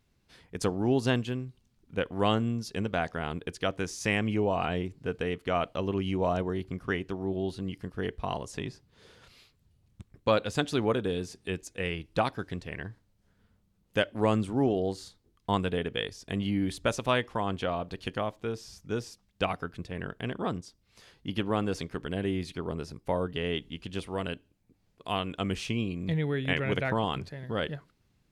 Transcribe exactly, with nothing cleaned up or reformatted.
It's a rules engine that runs in the background. It's got this SAM U I that they've got a little U I where you can create the rules and you can create policies. But essentially what it is, it's a Docker container that runs rules on the database. And you specify a cron job to kick off this, this Docker container, and it runs. You could run this in Kubernetes. You could run this in Fargate. You could just run it on a machine anywhere you run with a, a cron. Container. Right. Yeah.